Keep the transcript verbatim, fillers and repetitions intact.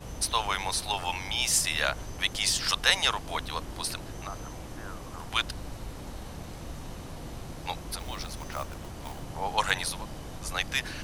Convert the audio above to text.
Використовуємо слово місія в якійсь щоденній роботі, от, допустимо, робити, ну, це може звучати, організувати, знайти